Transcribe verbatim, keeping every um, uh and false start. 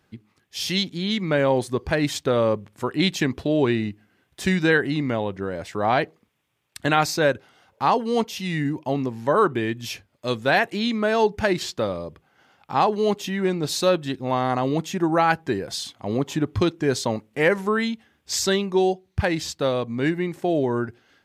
she emails the pay stub for each employee to their email address, right? And I said, I want you on the verbiage of that emailed pay stub, I want you in the subject line, I want you to write this. I want you to put this on every single pay stub moving forward